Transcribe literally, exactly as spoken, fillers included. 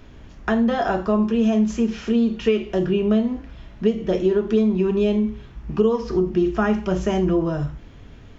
Under a comprehensive free trade agreement with the European Union, growth would be five percent lower.